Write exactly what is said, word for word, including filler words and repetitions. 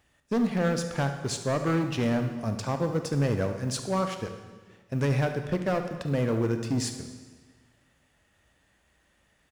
Then Harris packed the strawberry jam on top of a tomato and squashed it, and they had to pick out the tomato with a teaspoon.